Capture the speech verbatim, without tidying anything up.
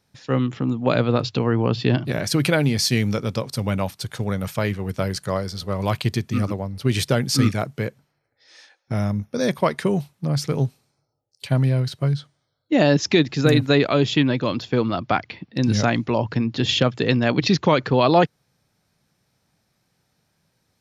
from from whatever that story was. Yeah, yeah. So we can only assume that the Doctor went off to call in a favour with those guys as well, like he did the mm. other ones. We just don't see mm. that bit. Um, but they're quite cool. Nice little cameo, I suppose. Yeah, it's good because they, yeah. they I assume they got them to film that back in the yeah. same block and just shoved it in there, which is quite cool. I like